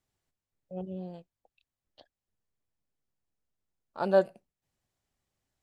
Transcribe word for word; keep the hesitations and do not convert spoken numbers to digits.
음. 아, 나